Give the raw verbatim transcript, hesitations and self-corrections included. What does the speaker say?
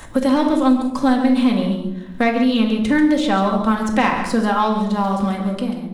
With the help of Uncle Clem and Henny, Raggedy Andy turned the shell upon its back so that all of the dolls might look in.